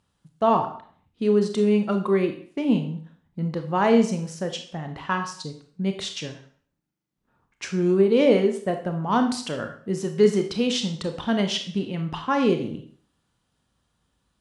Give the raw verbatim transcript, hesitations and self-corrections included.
thought he was doing a great thing in devising such fantastic mixture. True it is that the monster is a visitation to punish the impiety,